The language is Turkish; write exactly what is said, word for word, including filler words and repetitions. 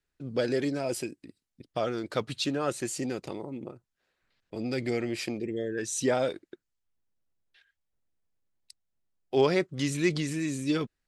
Balerina ase- pardon, Cappuccino Asesino, tamam mı? Onu da görmüşsündür böyle. Siyah, o hep gizli gizli izliyor.